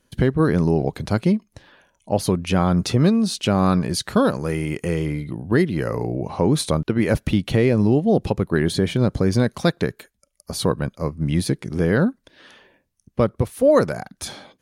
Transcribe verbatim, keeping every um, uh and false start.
newspaper in Louisville, Kentucky. Also, John Timmons. John is currently a radio host on W F P K in Louisville, a public radio station that plays an eclectic assortment of music there. But before that,